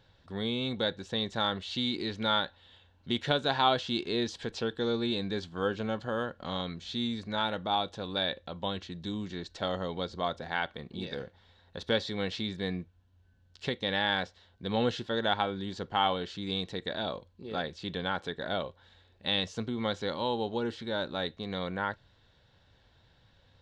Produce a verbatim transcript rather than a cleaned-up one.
agreeing, but at the same time, she is not, because of how she is, particularly in this version of her, um, she's not about to let a bunch of dudes just tell her what's about to happen either. Yeah. Especially when she's been kicking ass. The moment she figured out how to use her power, she didn't take an L. Yeah. Like, she did not take an L. And some people might say, oh, well, what if she got, like, you know, knocked